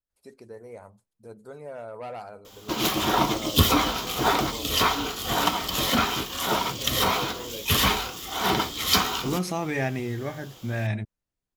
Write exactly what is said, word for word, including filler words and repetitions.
كتير كده ليه يا عم؟ ده الدنيا ولع دلوقتي، الدنيا كلها شغل كهرباء والدنيا بايظة خالص. والله صعب يعني الواحد ما يعني